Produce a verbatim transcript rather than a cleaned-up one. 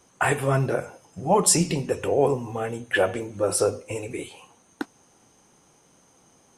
I wonder what's eating that all money-grubbing buzzard anyway?